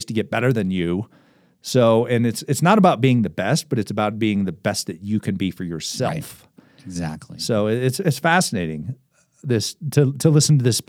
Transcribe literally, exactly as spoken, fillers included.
to get better than you. So, and it's it's not about being the best, but it's about being the best that you can be for yourself. Right. Exactly. So it's it's fascinating this to to listen to this